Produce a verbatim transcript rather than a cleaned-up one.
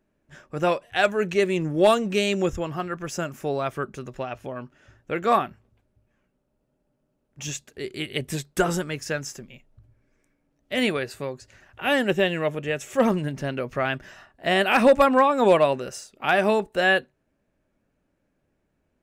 without ever giving one game with one hundred percent full effort to the platform, they're gone. Just it, it just doesn't make sense to me. Anyways, folks, I am Nathaniel Rufflejets from Nintendo Prime, and I hope I'm wrong about all this. I hope that